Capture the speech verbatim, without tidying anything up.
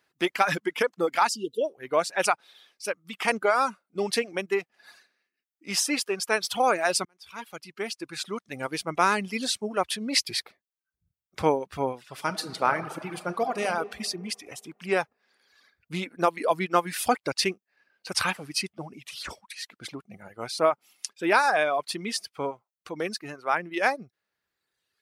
bekæmpe noget græs i at gro, ikke også? Altså, så vi kan gøre nogle ting, men det, i sidste instans tror jeg altså, man træffer de bedste beslutninger, hvis man bare er en lille smule optimistisk på, på, på fremtidens vegne. Fordi hvis man går der og er pessimistisk, altså det bliver, vi, når, vi, og vi, når vi frygter ting, så træffer vi tit nogle idiotiske beslutninger, ikke også? Så, så jeg er optimist på, på menneskehedens vegne. Vi er en